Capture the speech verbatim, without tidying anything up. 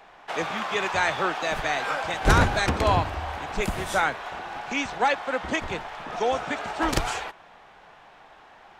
if you get a guy hurt that bad. You cannot back off and take your time. He's ripe for the picking. Go and pick the fruit.